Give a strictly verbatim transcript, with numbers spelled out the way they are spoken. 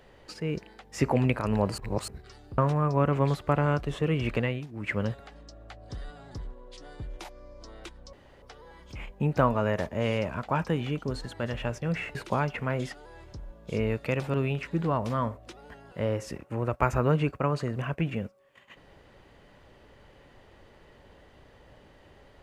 você se comunicar no modo voz. Então agora vamos para a terceira dica, né, e última, né. Então galera, é, a quarta dica vocês podem achar assim, um X-Squad, mas é, eu quero evoluir individual, não. É, vou dar passar duas dicas pra vocês, bem rapidinho.